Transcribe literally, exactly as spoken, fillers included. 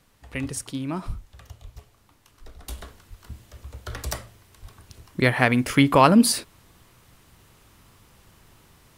print schema. We are having three columns.